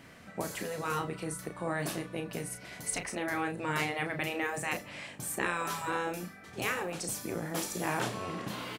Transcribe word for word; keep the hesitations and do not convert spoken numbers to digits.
worked really well because the chorus, I think, is sticks in everyone's mind and everybody knows it. So um, yeah, we just we rehearsed it out. And,